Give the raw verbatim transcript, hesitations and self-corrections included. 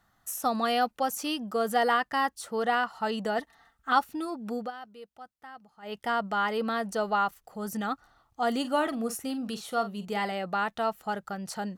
समयपछि गजालाका छोरा हैदर आफ्नो बुबा बेपत्ता भएका बारेमा जवाफ खोज्न अलीगढ मुस्लिम विश्वविद्यालयबाट फर्कन्छन्।